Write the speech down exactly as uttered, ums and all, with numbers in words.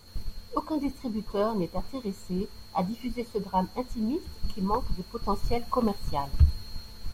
Aucun distributeur n'est intéressé à diffuser ce drame intimiste qui manque de potentiel commercial.